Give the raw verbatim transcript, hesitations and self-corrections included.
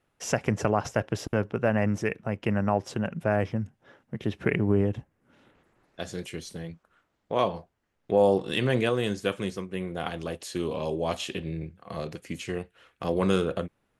second to last episode, but then ends it like in an alternate version, which is pretty weird. That's interesting. Wow. Well, Evangelion is definitely something that I'd like to uh, watch in uh, the future. Uh, one of the